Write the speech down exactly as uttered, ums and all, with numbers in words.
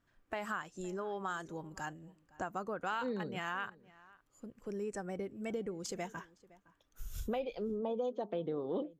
ไปหาฮีโร่มารวมกันแต่ปรากฏว่าอันเนี้ยคุณคุณลี่จะไม่ได้ไม่ได้ดูใช่ไหมคะไม่ไม่ได้จะไปดู